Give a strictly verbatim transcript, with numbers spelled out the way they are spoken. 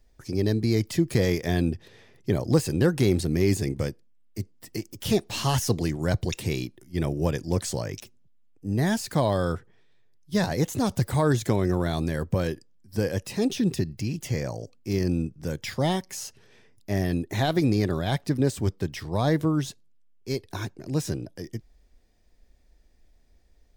working in N B A two K, and, you know, listen, their game's amazing, but it, it can't possibly replicate, you know, what it looks like. NASCAR, yeah, it's not the cars going around there, but the attention to detail in the tracks and having the interactiveness with the drivers, it, I, listen, it,